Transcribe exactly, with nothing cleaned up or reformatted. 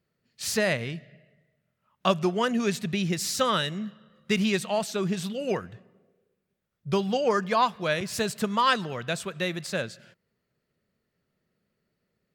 say of the one who is to be his son that he is also his Lord. The Lord, Yahweh, says to my Lord. That's what David says.